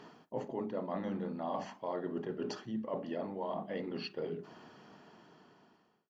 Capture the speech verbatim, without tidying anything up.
Aufgrund der mangelnden Nachfrage wird der Betrieb ab Januar eingestellt.